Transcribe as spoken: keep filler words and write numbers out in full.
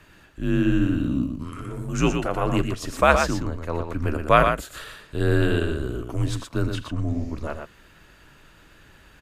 Uh, o jogo estava ali a parecer fácil naquela primeira parte, uh, com executantes como o Bernardo